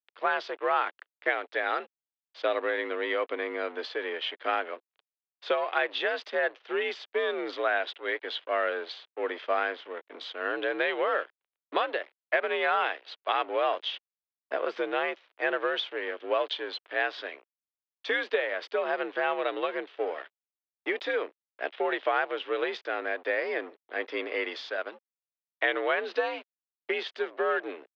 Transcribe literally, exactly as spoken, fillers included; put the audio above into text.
classic rock countdown, celebrating the reopening of the city of Chicago. So I just had three spins last week as far as forty-fives were concerned, and they were. Monday, Ebony Eyes, Bob Welch. That was the ninth anniversary of Welch's passing. Tuesday, I still haven't found what I'm looking for. U two. That forty-five was released on that day in nineteen eighty-seven. And Wednesday, Beast of Burden,